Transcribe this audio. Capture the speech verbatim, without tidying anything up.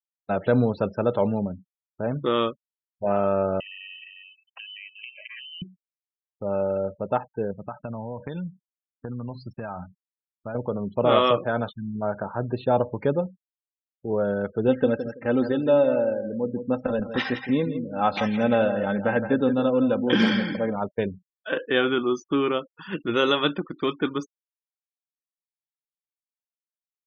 افلام ومسلسلات عموما، فاهم؟ اه ف... ففتحت فتحت انا وهو فيلم فيلم نص ساعه، فاهم؟ كنا بنتفرج على اه السطح يعني عشان ما كان حدش يعرف وكده. وفضلت ماسكها له زله لمده مثلا ست سنين، عشان انا يعني بهدده ان انا اقول لابوه ان احنا اتفرجنا على الفيلم. يا ابن الاسطوره. ده, ده لما انت كنت قلت البس